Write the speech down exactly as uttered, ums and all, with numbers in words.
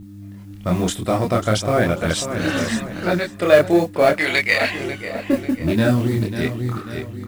Mä muistutan Hotakaista aina tästä. Nyt tulee puukkoa kylkeä. Minä olin Ekko.